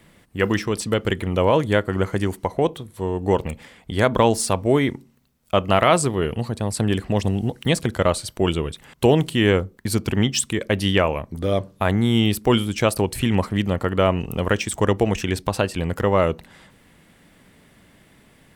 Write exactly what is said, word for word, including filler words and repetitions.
Я бы еще от себя порекомендовал, я когда ходил в поход в горный, я брал с собой одноразовые, ну хотя на самом деле их можно несколько раз использовать, тонкие изотермические одеяла. Да. Они используются часто, вот в фильмах видно, когда врачи скорой помощи или спасатели накрывают